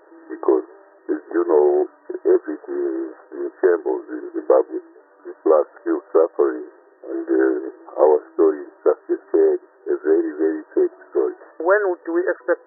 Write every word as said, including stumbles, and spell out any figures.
because, you know, everything is in shambles in Zimbabwe. People are still suffering, and uh, our story is just a sad, a very, very sad story. When do we expect